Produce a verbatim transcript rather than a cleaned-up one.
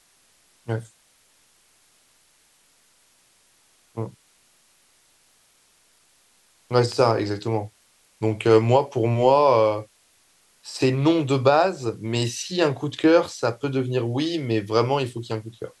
Ouais. Mmh. Ouais, c'est ça, exactement. Donc, euh, moi, pour moi, euh, c'est non de base, mais si un coup de cœur, ça peut devenir oui, mais vraiment, il faut qu'il y ait un coup de cœur.